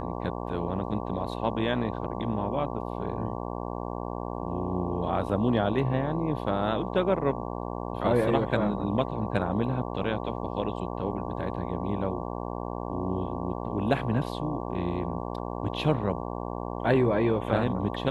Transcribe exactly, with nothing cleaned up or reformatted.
كانت وانا كنت مع اصحابي يعني خارجين مع بعض في مم. وعزموني عليها يعني، فقلت اجرب. اه فالصراحه ايوه كان فاهمك. المطعم كان عاملها بطريقه تحفه خالص، والتوابل بتاعتها جميله و... و... واللحم نفسه إيه، متشرب. ايوه ايوه فاهم، فاهمك.